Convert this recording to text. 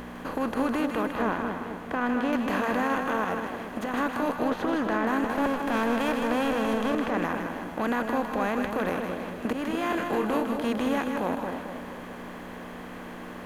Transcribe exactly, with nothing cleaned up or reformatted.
হুদহুদে টটা কাঙ্গের ধারা আর ᱡᱟᱦᱟᱸ ᱠᱚ ᱩᱥᱩᱞ ᱫᱟᱲᱟᱝ ᱠᱷᱚᱱ ᱠᱟᱸᱜᱮ ᱞᱮ ᱞᱤᱸᱜᱤᱱ ᱠᱟᱱᱟ ᱚᱱᱟ ᱠᱚ ᱯᱚᱭᱮᱱᱴ ᱠᱚᱨᱮ ᱫᱷᱤᱨᱤᱭᱟᱱ ᱩᱰᱩᱠ ᱜᱤᱰᱤᱭᱟᱜ ᱠᱚ